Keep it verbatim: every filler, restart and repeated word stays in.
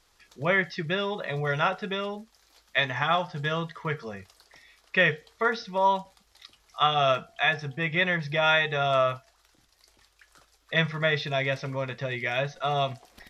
where to build and where not to build, and how to build quickly. Okay, first of all, uh, as a beginner's guide uh, information, I guess I'm going to tell you guys. Um,